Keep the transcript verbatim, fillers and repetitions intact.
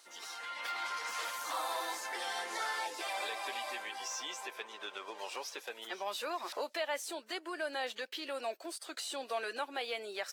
L'actualité vue d'ici, Stéphanie de Deveau. Bonjour Stéphanie. Bonjour. Opération déboulonnage de pylônes en construction dans le Nord Mayenne hier